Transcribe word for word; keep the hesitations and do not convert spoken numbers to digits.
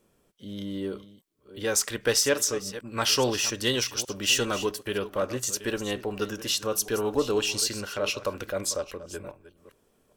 И я, скрипя сердце, нашел еще денежку, чтобы еще на год вперед продлить. И теперь у меня, я помню, до две тысячи двадцать первого года очень сильно хорошо там до конца продлено.